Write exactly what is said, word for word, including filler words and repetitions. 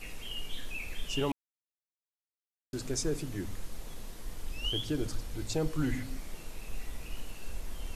Si l'on de se casser la figure, le trépied ne, ne tient plus.